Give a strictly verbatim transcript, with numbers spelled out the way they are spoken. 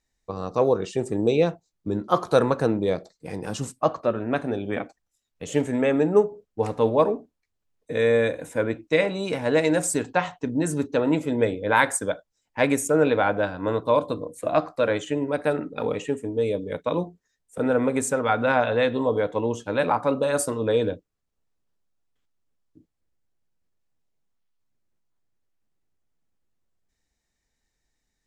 فانا هطور عشرين في المية من اكتر مكن بيعطل، يعني هشوف اكتر المكن اللي بيعطل عشرين في المية منه وهطوره. آه، فبالتالي هلاقي نفسي ارتحت بنسبة ثمانين في المية. العكس بقى، هاجي السنة اللي بعدها ما انا طورت في اكتر عشرين مكن او عشرين في المية بيعطلوا، فانا لما اجي السنة اللي بعدها الاقي دول ما بيعطلوش، هلاقي الاعطال بقى اصلا قليلة.